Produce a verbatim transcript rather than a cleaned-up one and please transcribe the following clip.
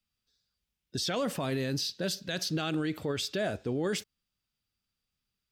The seller finance, that's that's non-recourse debt. The worst